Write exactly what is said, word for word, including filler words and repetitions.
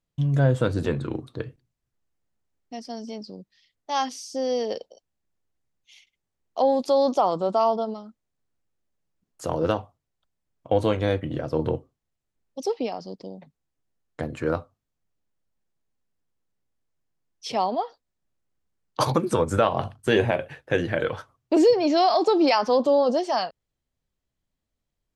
应该算是建筑物，对。应该算是建筑物。那是欧洲找得到的吗？找得到。欧洲应该比亚洲多，欧洲比亚洲多。感觉到。桥吗？哦，你怎么知道啊？这也太太厉害了吧？不是，你说欧洲比亚洲多，我在想